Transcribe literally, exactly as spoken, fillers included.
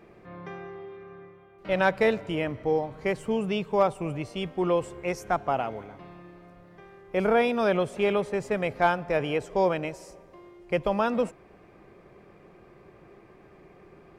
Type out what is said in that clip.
En aquel tiempo, Jesús dijo a sus discípulos esta parábola. El reino de los cielos es semejante a diez jóvenes que tomando